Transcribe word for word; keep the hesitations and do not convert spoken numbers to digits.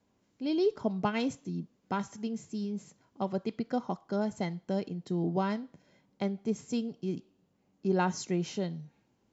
Lily combines the bustling scenes of a typical hawker centre into one enticing illustration